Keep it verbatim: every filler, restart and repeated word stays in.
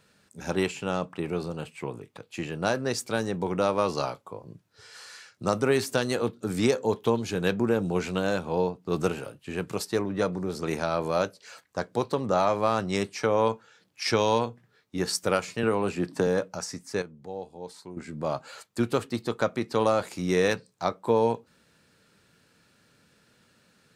hriešná prirodzenosť človeka. Čiže na jednej strane Boh dáva zákon, na druhej strane vie o tom, že nebude možné ho dodržať. Čiže proste ľudia budú zlyhávať, tak potom dáva niečo, čo je strašne dôležité, a sice bohoslužba. Tuto v týchto kapitolách je ako